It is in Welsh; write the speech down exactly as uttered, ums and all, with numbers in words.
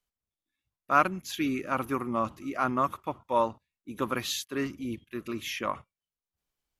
Barn tri ar ddiwrnod i annog pobl i gofrestru i bleidleisio.